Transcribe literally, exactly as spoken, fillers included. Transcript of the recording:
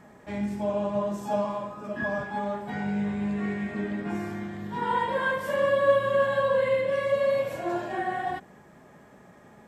And fall soft upon your feet. And until we meet again.